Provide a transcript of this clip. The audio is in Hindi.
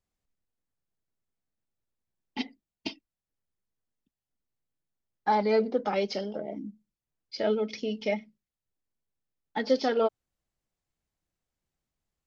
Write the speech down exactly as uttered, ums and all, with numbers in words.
अरे अभी तो टाई चल रहा है। चलो ठीक है। अच्छा चलो।